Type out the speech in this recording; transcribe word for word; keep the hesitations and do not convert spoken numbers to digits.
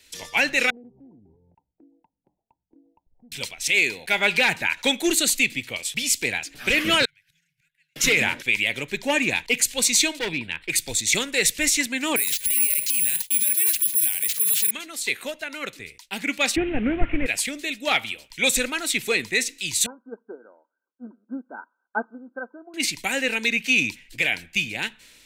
Valderrama. Paseo, cabalgata, concursos típicos, vísperas, premio a la lechera, feria agropecuaria, exposición bovina, exposición de especies menores, feria equina y verbenas populares con los hermanos C J Norte. Agrupación La Nueva Generación del Guavio, los hermanos Cifuentes y Son Fiestero. Invita Administración Municipal de Ramiriquí, garantía